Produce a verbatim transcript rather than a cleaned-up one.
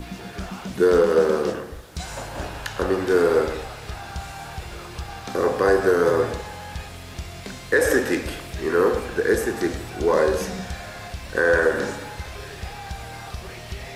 the, I mean the, uh, by the aesthetic, you know, the aesthetic wise, and